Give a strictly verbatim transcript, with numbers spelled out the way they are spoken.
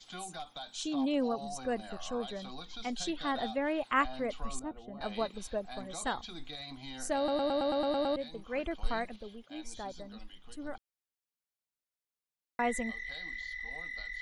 She knew what was good for children, and she had a very accurate perception of what was good for herself. So, she did the greater part of the weekly stipend to her rising